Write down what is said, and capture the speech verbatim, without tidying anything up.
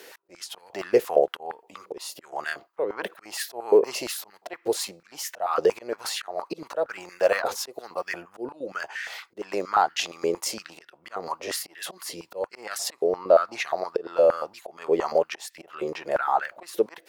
visto delle foto in questione. Proprio per questo esistono tre possibili strade che noi possiamo intraprendere a seconda del volume delle immagini mensili che dobbiamo gestire su un sito e a seconda, diciamo, del, di come vogliamo gestirle in generale. Questo perché